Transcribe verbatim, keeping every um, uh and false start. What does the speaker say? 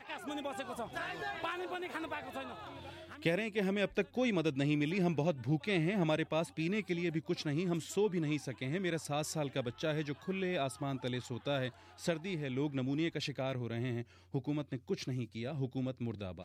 कह रहे हैं कि हमें अब तक कोई मदद नहीं मिली, हम बहुत भूखे हैं, हमारे पास पीने के लिए भी कुछ नहीं, हम सो भी नहीं सके हैं। मेरा सात साल का बच्चा है जो खुले आसमान तले सोता है, सर्दी है, लोग नमूनिया का शिकार हो रहे हैं, हुकूमत ने कुछ नहीं किया, हुकूमत मुर्दाबाद।